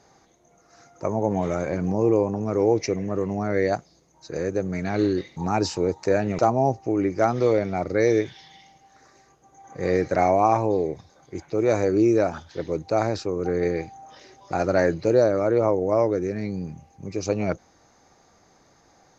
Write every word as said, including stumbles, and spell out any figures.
Estamos como la, el módulo número ocho, número nueve ya. Se debe terminar en marzo de este año. Estamos publicando en las redes eh, trabajo, historias de vida, reportajes sobre la trayectoria de varios abogados que tienen muchos años de